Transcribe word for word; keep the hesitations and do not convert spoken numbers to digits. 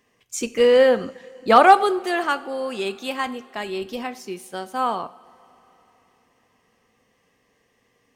지금 여러분들하고 얘기하니까 얘기할 수 있어서